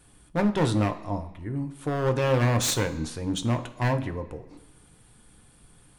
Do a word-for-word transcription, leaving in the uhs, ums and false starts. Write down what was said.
One does not argue, for there are certain things not arguable.